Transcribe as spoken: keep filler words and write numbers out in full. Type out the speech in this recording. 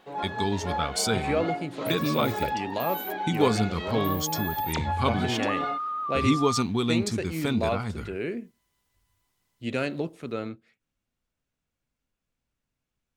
It goes without saying, didn't like it. He wasn't opposed to it being published, but he wasn't willing to defend it either. To do, you don't look for them